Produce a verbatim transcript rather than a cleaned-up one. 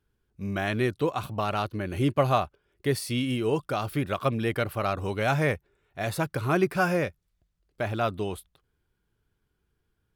میں نے تو اخبارات میں نہیں پڑھا کہ سی ای او کافی رقم لے کر فرار ہو گیا ہے۔ ایسا کہاں لکھا ہے؟ (پہلا دوست)